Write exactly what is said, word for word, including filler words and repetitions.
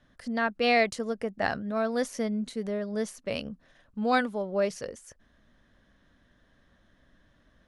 could not bear to look at them, nor listen to their lisping, mournful voices.